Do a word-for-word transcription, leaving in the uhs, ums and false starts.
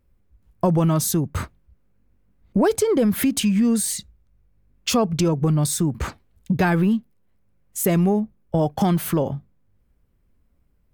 ogbono soup. Wetin dem fit use chop the ogbono soup? Garri, semo or corn flour.